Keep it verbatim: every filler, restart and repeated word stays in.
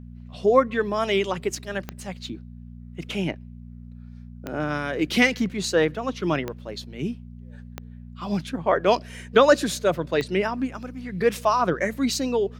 hoard your money like it's going to protect you. It can't. Uh, it can't keep you safe. Don't let your money replace me. I want your heart. Don't, don't let your stuff replace me. I'll be, I'm going to be your good father every single